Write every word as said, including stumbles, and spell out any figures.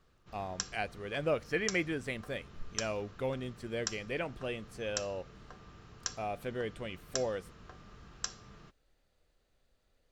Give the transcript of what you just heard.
um, afterward. And look, City may do the same thing. You know, going into their game, they don't play until uh, February twenty-fourth.